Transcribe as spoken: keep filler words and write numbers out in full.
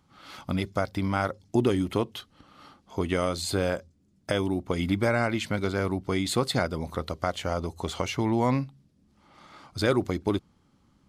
A néppárti már oda jutott, hogy az európai liberális, meg az európai szociáldemokrata pártcsaládokhoz hasonlóan az európai politikai